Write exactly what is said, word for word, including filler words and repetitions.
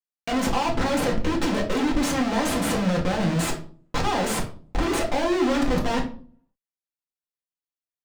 and is all priced at fifty to eighty percent less than similar brands. Plus, Quint's only runs the fact